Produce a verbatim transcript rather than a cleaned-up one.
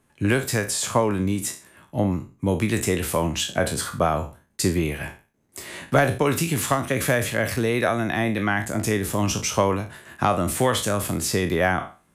lukt het scholen niet om mobiele telefoons uit het gebouw te weren. Waar de politiek in Frankrijk vijf jaar geleden al een einde maakte aan telefoons op scholen, haalde een voorstel van het C D A